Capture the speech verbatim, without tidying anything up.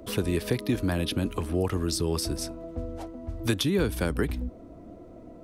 for the effective management of water resources. The geofabric